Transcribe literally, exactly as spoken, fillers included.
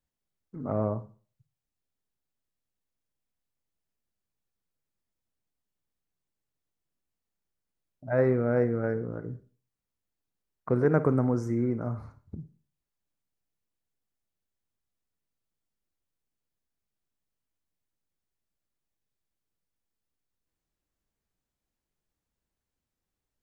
اه. ايوه ايوه ايوه ايوه. كلنا كنا مؤذيين اه.